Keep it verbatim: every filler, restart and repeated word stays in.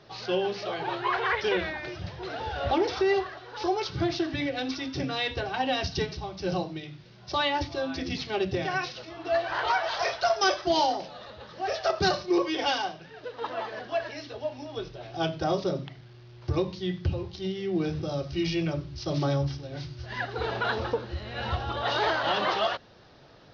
So sorry about that. Dude, honestly, so much pressure being an M C tonight that I had to ask James Hong to help me. So I asked him to teach me how to dance. It's not my fault! It's the best move he had! What is that? What move was that? Uh, that was a brokey pokey with a fusion of some of my own flair.